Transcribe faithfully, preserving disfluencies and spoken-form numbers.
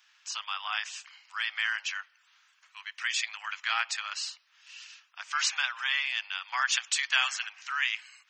Son of my life, Ray Maringer, who will be preaching the Word of God to us. I first met Ray in uh, March of two thousand three.